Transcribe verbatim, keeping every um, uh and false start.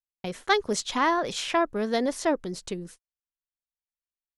A thankless child is sharper than a serpent's tooth.